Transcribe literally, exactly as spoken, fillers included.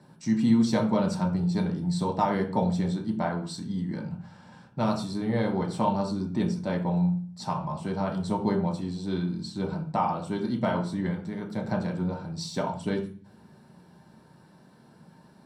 G P U 相关的产品线的营收大约贡献是一百五十亿元。那其实因为伟创它是电子代工厂嘛，所以它营收规模其实是是很大的，所以这一百五十元这个这样看起来就是很小，所以